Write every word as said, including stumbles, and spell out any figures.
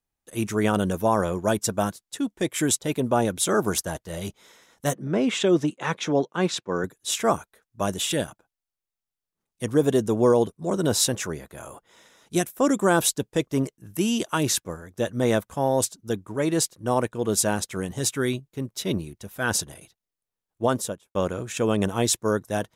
Adriana Navarro writes about two pictures taken by observers that day that may show the actual iceberg struck by the ship. It riveted the world more than a century ago, yet photographs depicting the iceberg that may have caused the greatest nautical disaster in history continue to fascinate. One such photo, showing an iceberg that